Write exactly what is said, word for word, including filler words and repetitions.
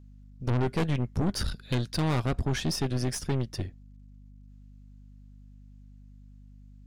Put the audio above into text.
Dans le cas d'une poutre, elle tend à rapprocher ses deux extrémités.